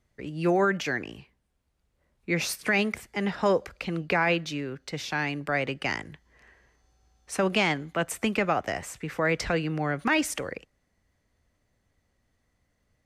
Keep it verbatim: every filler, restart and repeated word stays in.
your journey. Your strength and hope can guide you to shine bright again. So again, let's think about this before I tell you more of my story.